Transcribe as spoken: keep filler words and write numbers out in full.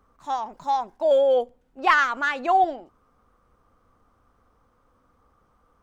ของของกูอย่ามายุ่ง